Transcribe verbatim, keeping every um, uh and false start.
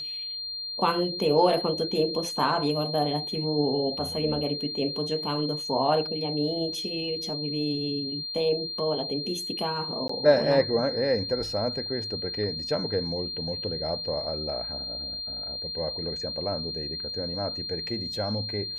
Quante ore, quanto tempo stavi a guardare la T V? Passavi magari più tempo giocando fuori con gli amici? Cioè, avevi il tempo, la tempistica o, o Beh, no? ecco, eh, è interessante questo perché diciamo che è molto, molto legato alla, a, a- proprio a quello che stiamo parlando dei, dei cartoni animati, perché diciamo che